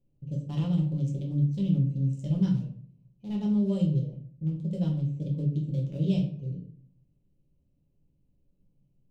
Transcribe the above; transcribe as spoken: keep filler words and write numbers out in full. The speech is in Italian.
che sparavano come se le munizioni non finissero mai. Eravamo voyeur, non potevamo essere colpiti dai proiettili.